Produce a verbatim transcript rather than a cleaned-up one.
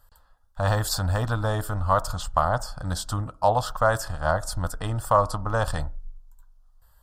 Hij heeft zijn hele leven hard gespaard en is toen alles kwijtgeraakt met één foute belegging.